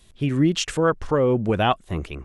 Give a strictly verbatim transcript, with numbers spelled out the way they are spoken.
He reached for a probe without thinking.